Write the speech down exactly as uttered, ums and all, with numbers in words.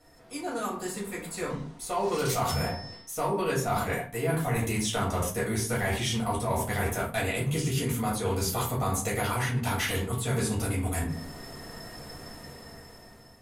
Innenraumdesinfektion. Saubere Sache. Saubere Sache. Der Qualitätsstandard der österreichischen Autoaufbereiter. Eine endgültige Information des Fachverbands der Garagen, Tankstellen und Serviceunternehmungen.